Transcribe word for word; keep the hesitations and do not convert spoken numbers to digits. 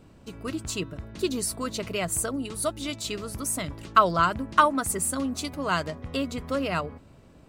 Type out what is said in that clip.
de Curitiba, que discute a criação e os objetivos do centro. Ao lado, há uma seção intitulada Editorial,